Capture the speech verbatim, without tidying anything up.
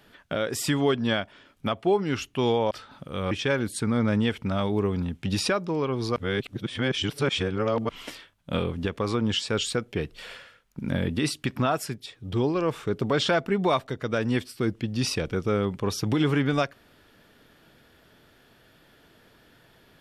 сегодня. Напомню, что встречались ценой на нефть на уровне пятьдесят долларов за в диапазоне шестьдесят - шестьдесят пять. десять-пятнадцать долларов – это большая прибавка, когда нефть стоит пятьдесят. Это просто были времена...